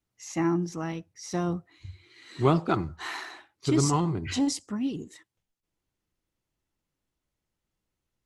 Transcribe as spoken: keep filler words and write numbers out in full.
sounds like. So welcome to just, the moment. Just breathe.